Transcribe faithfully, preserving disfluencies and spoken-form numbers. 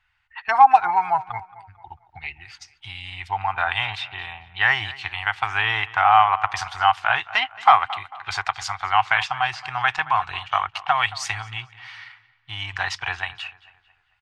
Eu vou, eu vou montar um grupo com eles e vou mandar a gente. E aí, o que a gente vai fazer e tal? Ela tá pensando em fazer uma festa. Aí fala que você tá pensando em fazer uma festa, mas que não vai ter banda. A gente fala que tal a gente se reunir e dar esse presente.